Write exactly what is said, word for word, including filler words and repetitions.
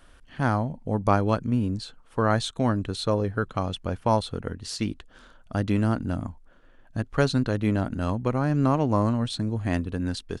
How, or by what means, for I scorn to sully her cause by falsehood or deceit, I do not know. At present I do not know, but I am not alone or single-handed in this business.